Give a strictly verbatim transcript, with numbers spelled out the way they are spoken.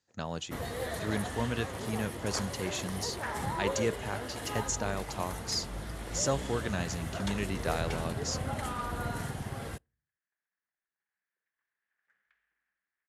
technology through informative keynote presentations, idea-packed TED-style talks, self-organizing community dialogues,